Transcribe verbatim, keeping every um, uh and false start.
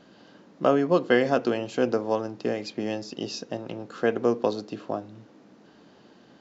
but we work very hard to ensure the volunteer experience is an incredible positive one